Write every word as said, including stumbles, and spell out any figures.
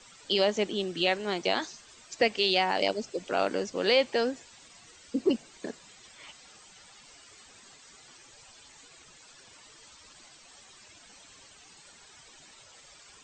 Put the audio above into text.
iba a ser invierno allá, hasta que ya habíamos comprado los boletos.